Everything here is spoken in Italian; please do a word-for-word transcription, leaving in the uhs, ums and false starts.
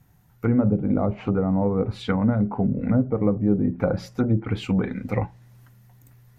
Prima del rilascio della nuova versione al comune per l'avvio dei test di presubentro.